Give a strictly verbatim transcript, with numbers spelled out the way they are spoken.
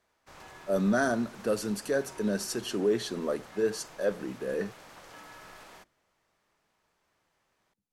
A man doesn't get in a situation like this every day.